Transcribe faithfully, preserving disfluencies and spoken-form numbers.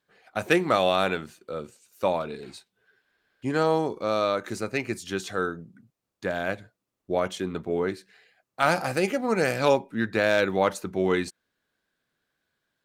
I think my line of, of thought is, you know, because uh, I think it's just her dad watching The Boys. I, I think I'm going to help your dad watch The Boys